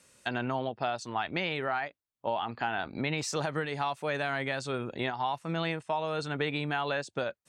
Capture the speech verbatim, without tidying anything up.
and a normal person like me, right? Or I'm kind of mini celebrity halfway there, I guess, with, you know, half a million followers and a big email list, but